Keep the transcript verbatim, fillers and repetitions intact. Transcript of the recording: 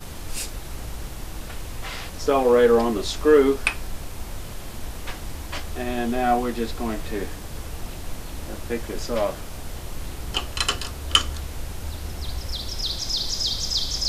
accelerator on the screw, and now we're just going to pick this off.